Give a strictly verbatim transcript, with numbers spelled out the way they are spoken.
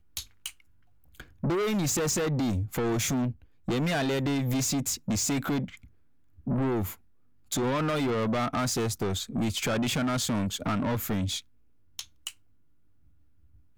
During the Sese Day for Osun, Yemi Alade visits the sacred grove to honor Yoruba ancestors with traditional songs and offerings.